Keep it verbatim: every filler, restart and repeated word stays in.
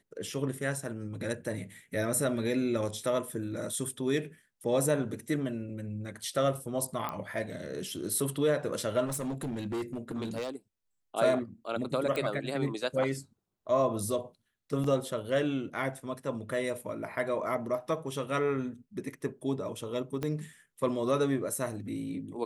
الشغل فيها اسهل من مجالات تانية. يعني مثلا مجال لو هتشتغل في السوفت وير فهو اسهل بكتير من من انك تشتغل في مصنع او حاجه. الش- السوفت وير هتبقى شغال مثلا ممكن من البيت، ممكن من متهيألي. ايوه فاهم، انا كنت ممكن اقول لك تروح كده، مكان ليها من فيه ميزاتها. كويس. اه بالظبط. تفضل شغال قاعد في مكتب مكيف ولا حاجه وقاعد براحتك وشغال بتكتب كود او شغال كودينج. فالموضوع ده بيبقى سهل بي...